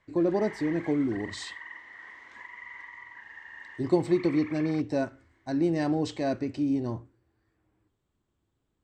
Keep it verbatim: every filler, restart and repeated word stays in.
in collaborazione con l'U R S S. Il conflitto vietnamita allinea Mosca a Pechino